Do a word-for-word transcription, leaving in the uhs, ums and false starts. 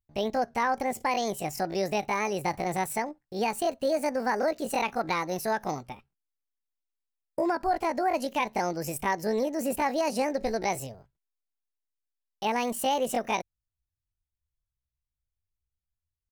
Tem total transparência sobre os detalhes da transação e a certeza do valor que será cobrado em sua conta. Uma portadora de cartão dos Estados Unidos está viajando pelo Brasil. Ela insere seu cartão